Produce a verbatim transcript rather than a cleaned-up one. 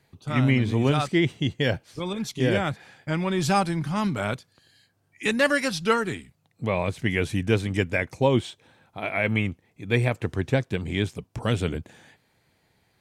You mean Zelensky? Out, yes. Zelensky, yeah. yeah. And when he's out in combat, it never gets dirty. Well, that's because he doesn't get that close. I, I mean, they have to protect him. He is the president.